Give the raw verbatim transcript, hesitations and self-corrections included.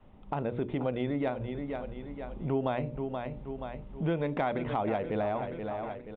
อ่านหนังสือพิมพ์วันนี้หรือยังดูไหมดูไหมดูไหมเรื่องนั้นกลายเป็นข่าวใหญ่ไปแล้ว